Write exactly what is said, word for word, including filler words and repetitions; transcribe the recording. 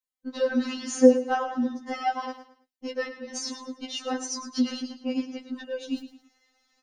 Devenu seul parlementaire, l'évaluation des choix scientifiques et technologiques